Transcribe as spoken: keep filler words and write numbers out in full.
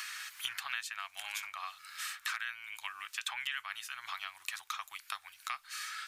인터넷이나 뭔가 다른 걸로 이제 전기를 많이 쓰는 방향으로 계속 가고 있다 보니까